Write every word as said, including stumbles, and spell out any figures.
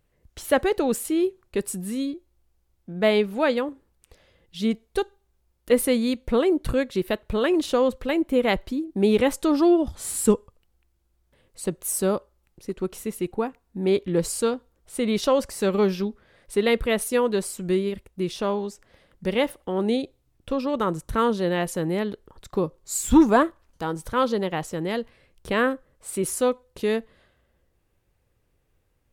Puis ça peut être aussi que tu dis « Ben voyons, j'ai tout essayé, plein de trucs, j'ai fait plein de choses, plein de thérapies, mais il reste toujours ça. » Ce petit ça, c'est toi qui sais c'est quoi, mais le ça, c'est les choses qui se rejouent, c'est l'impression de subir des choses. Bref, on est toujours dans du transgénérationnel, en tout cas souvent dans du transgénérationnel, quand c'est ça que